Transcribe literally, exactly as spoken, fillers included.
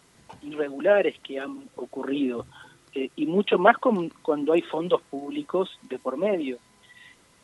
irregulares que han ocurrido, eh, y mucho más con, cuando hay fondos públicos de por medio.